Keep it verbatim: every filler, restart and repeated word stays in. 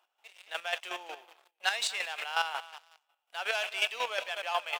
Number two, nine shin amla. Now we are D two, we can be our mate.